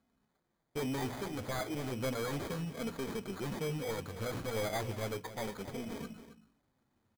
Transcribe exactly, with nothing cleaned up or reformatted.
It may signify either veneration, an official position, or a professional or academic qualification.